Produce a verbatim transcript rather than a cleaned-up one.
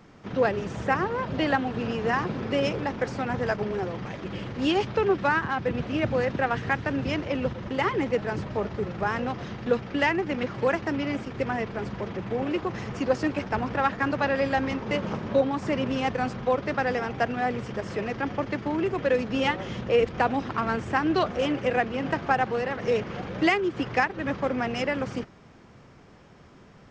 actualizada de la movilidad de las personas de la Comuna Dos Valles. Y esto nos va a permitir poder trabajar también en los planes de transporte urbano, los planes de mejoras también en sistemas de transporte público, situación que estamos trabajando paralelamente como Seremía de Transporte para levantar nuevas licitaciones de transporte público, pero hoy día eh, estamos avanzando en herramientas para poder eh, planificar de mejor manera los sistemas